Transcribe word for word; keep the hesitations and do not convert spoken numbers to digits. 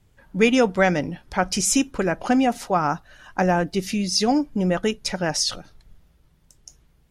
Radio Bremen participe pour la première fois à la diffusion numérique terrestre.